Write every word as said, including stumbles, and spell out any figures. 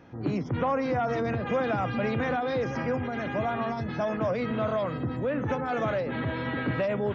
Historia de Venezuela, primera vez que un venezolano lanza un no-hit no run. Wilson Álvarez debutó.